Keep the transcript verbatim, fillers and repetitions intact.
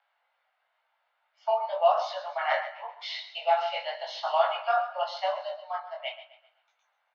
Fou llavors anomenat Rux i va fer de Tessalònica la seu de comandament.